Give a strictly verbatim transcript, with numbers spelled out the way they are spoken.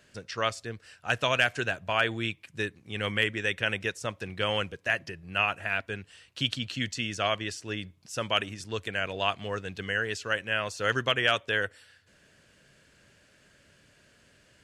doesn't trust him. I thought after that bye week that, you know, maybe they kind of get something going, but that did not happen. Keke Coutee is obviously somebody he's looking at a lot more than Demaryius right now. So everybody out there,